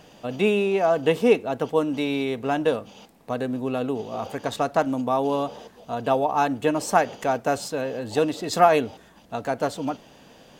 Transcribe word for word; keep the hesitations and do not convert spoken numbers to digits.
Di uh, The Hague ataupun di Belanda pada minggu lalu, Afrika Selatan membawa uh, dakwaan genosid ke atas uh, Zionis Israel, uh, ke atas umat